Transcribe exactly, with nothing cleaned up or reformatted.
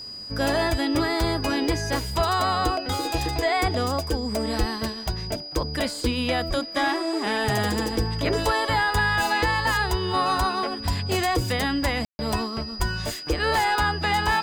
Caer de nuevo en esa foto de locura, hipocresía total. ¿Quién puede hablar del amor y defenderlo? ¿Quién levante la